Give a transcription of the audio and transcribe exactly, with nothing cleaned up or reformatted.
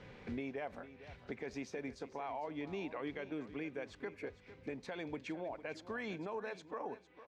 need ever, because he said he'd supply all you need. All you got to do is believe that scripture, then tell him what you want. That's greed. No, that's growth.